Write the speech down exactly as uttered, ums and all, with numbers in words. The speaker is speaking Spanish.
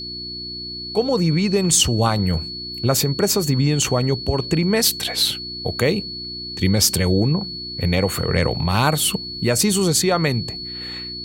¿Cómo dividen su año? Las empresas dividen su año por trimestres, ¿ok? Trimestre uno, enero, febrero, marzo y así sucesivamente.